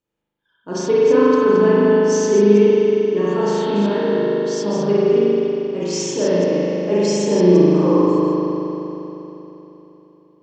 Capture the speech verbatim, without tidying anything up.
À ces quatre veines scellées, la race humaine, sans répit, elle saigne, elle saigne encore.